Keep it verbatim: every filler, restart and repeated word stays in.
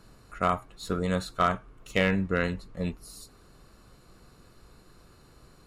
Croft, Selina Scott, Karen Burns, and